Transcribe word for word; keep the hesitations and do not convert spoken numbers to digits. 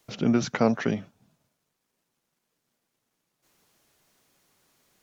in this country